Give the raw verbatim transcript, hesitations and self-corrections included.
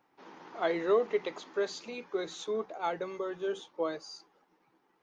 I wrote it expressly to suit Adamberger's voice.